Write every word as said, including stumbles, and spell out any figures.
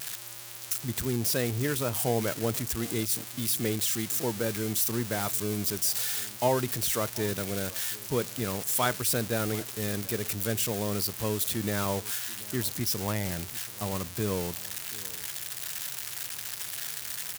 between saying, here's a home at one two three East Main Street, four bedrooms, three bathrooms, it's already constructed, I'm going to put, you know, five percent down and get a conventional loan, as opposed to now, here's a piece of land I want to build.